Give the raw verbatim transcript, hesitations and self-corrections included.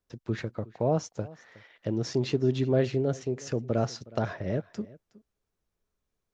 você puxa com a costa, é no sentido de imagina assim que seu braço tá reto